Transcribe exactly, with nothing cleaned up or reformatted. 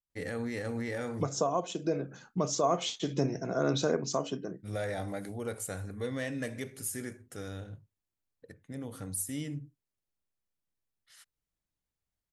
أوي أوي ما أوي. تصعبش الدنيا، ما تصعبش الدنيا، انا انا مش عارف، ما تصعبش الدنيا. لا يا عم أجيبهولك سهل، بما إنك جبت سيرة آه، اتنين وخمسين.